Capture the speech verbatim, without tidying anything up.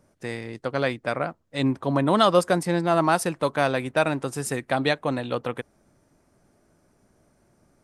este, toca la guitarra. En, como en una o dos canciones nada más, él toca la guitarra, entonces se cambia con el otro que